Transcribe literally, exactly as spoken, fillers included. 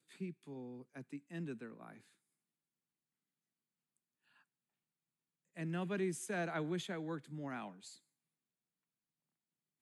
people at the end of their life. And nobody said, I wish I worked more hours.